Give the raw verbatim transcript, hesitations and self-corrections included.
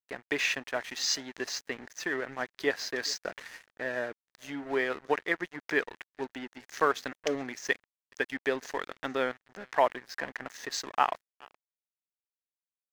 ambition to actually see this thing through. And my guess is that uh, you will, whatever you build, will be the first and only thing that you build for them, and the the project is going to kind of fizzle out.